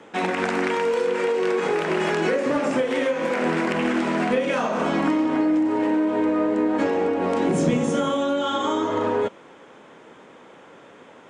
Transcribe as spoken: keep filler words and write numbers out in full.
This one's for you. Here you go. It's been so